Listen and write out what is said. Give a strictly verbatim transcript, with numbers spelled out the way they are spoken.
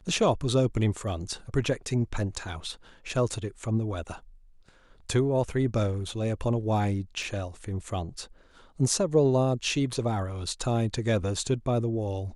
The shop was open in front. A projecting penthouse sheltered it from the weather. Two or three bows lay upon a wide shelf in front, and several large sheaves of arrows tied together stood by the wall.